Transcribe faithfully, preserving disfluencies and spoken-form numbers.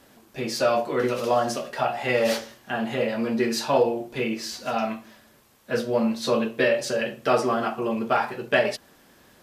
piece. So I've already got the lines that I cut here and here. I'm going to do this whole piece um, as one solid bit, so it does line up along the back at the base.